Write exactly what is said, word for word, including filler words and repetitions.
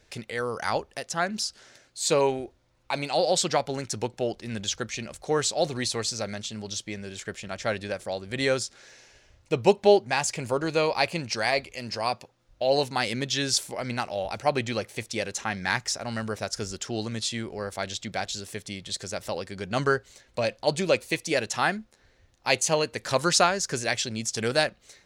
can error out at times. So, I mean, I'll also drop a link to BookBolt in the description. Of course, all the resources I mentioned will just be in the description. I try to do that for all the videos. The BookBolt mass converter, though, I can drag and drop all of my images. For, I mean, not all. I probably do like fifty at a time max. I don't remember if that's because the tool limits you or if I just do batches of fifty just because that felt like a good number. But I'll do like fifty at a time. I tell it the cover size because it actually needs to know that.